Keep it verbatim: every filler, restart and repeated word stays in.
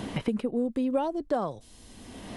I think it will be rather dull.